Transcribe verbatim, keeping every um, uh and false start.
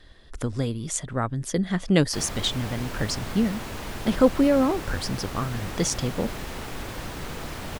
"The lady," said Robinson, "hath no suspicion of any person here. I hope we are all persons of honour at this table."